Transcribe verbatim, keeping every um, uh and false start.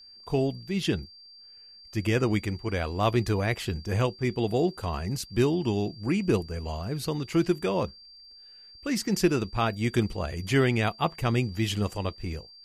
called Vision. Together we can put our love into action to help people of all kinds build or rebuild their lives on the truth of God. Please consider the part you can play during our upcoming Vision-a-thon appeal.